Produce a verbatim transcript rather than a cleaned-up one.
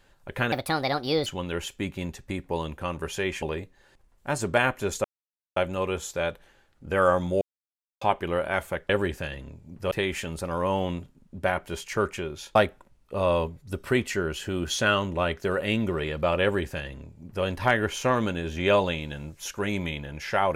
a kind of a tone they don't use when they're speaking to people and conversationally. As a Baptist, I've noticed that there are more popular affect everything, the notations in our own Baptist churches, like uh, the preachers who sound like they're angry about everything. The entire sermon is yelling and screaming and shouting.